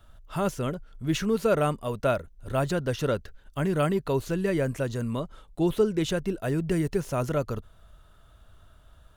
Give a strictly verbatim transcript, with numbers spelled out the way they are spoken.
हा सण विष्णूचा राम अवतार, राजा दशरथ आणि राणी कौसल्या यांचा जन्म कोसल देशातील अयोध्या येथे साजरा करतो.